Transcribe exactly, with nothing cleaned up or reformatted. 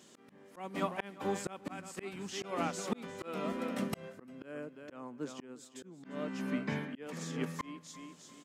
From your ankles up, I'd say you sure are sweet, but from there down, there's just too much feet. Yes, your feet.